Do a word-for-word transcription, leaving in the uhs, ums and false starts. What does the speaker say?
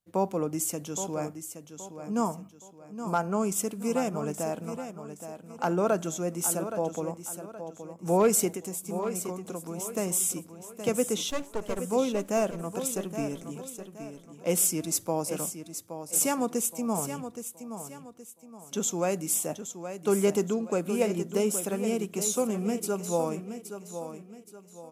Il popolo disse a Giosuè: no, ma noi serviremo l'Eterno. Allora Giosuè disse al popolo: voi siete testimoni contro voi stessi, che avete scelto per voi l'Eterno per servirgli. Essi risposero: siamo testimoni. Giosuè disse: togliete dunque via gli dei stranieri che sono in mezzo a voi.